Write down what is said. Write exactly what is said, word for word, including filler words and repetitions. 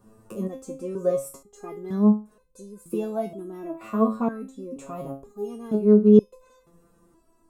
In the to-do list treadmill, do you feel like no matter how hard you try to plan out your week,